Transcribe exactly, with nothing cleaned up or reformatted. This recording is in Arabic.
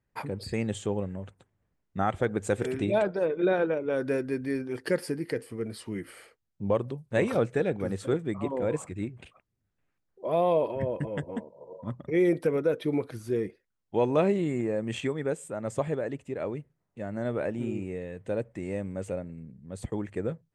كانت فين الشغل النهارده؟ انا عارفك بتسافر لا كتير. ده لا لا لا ده, ده, ده الكارثه دي كانت في بني سويف. برضو هي واخد قلت لك بالك بني ازاي؟ سويف بتجيب كوارث اه كتير. اه اه اه اه آه. ايه انت بدأت يومك ازاي؟ والله مش يومي بس، انا صاحي بقالي كتير قوي. يعني انا مم. بقالي تلات ايام مثلا مسحول كده.